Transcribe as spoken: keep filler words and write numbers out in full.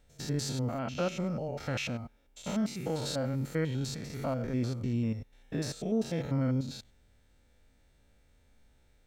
This is my judgment or pressure. twenty-four seven, three hundred sixty-five days of the year. It's all take a moment.